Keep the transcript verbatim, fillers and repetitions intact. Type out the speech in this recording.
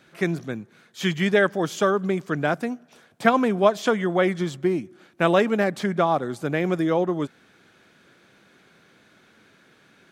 kinsman. Should you therefore serve me for nothing? Tell me, what shall your wages be? Now Laban had two daughters. The name of the older was